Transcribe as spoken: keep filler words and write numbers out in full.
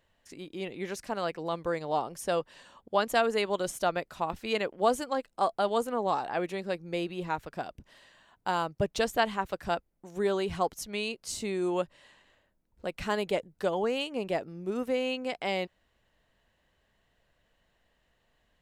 you know, you're just kind of like lumbering along. So once I was able to stomach coffee, and it wasn't like, a, it wasn't a lot. I would drink like maybe half a cup. Um, but just that half a cup really helped me to like kind of get going and get moving. And